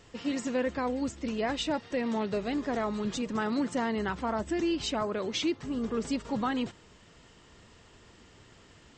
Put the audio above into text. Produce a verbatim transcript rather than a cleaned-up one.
Hilswerk Austria, șapte moldoveni care au muncit mai mulți ani în afara țării și au reușit, inclusiv cu banii